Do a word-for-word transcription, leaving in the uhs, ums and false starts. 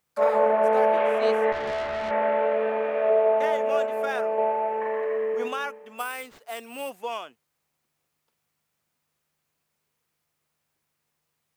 Hey, Monty Pharaoh, we mark the minds and move on.